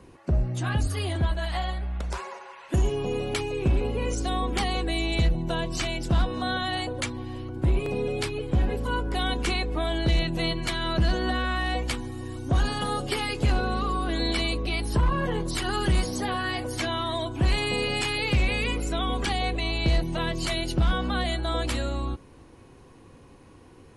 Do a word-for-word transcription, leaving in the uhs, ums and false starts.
Try to see another end. Please don't blame me if I change my mind. Be every fuck I keep on living out a lie. Wanna look at you and it gets harder to decide. So please don't blame me if I change my mind on you.